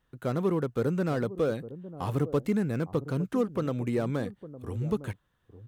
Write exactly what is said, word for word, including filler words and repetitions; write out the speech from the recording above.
கணவரோட பிறந்த நாள் அப்ப அவர பத்தின நெனப்ப கண்ட்ரோல் பண்ண முடியாம ரொம்ப கஷ்டப்பட்டேன்.